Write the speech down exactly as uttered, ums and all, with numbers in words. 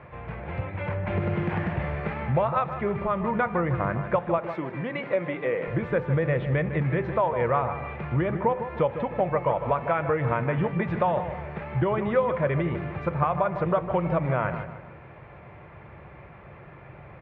มาอัพสกิลความรู้นักบริหารกับหลักสูตร Mini เอ็ม บี เอ Business Management in Digital Era เรียนครบจบทุกองค์ประกอบหลักการบริหารในยุคดิจิทัลโดย Neo Academy สถาบันสำหรับคนทำงาน